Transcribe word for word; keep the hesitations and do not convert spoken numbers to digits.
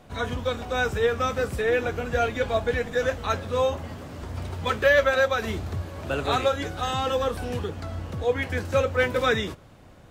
शुरू कर दिता है सेल का ते सेल लगन जा रही है बाबे रेटके दे अज तो बड़े फेरे भाजी। बिल्कुल लो जी ऑल ओवर सूट वो भी डिजिटल प्रिंट भाजी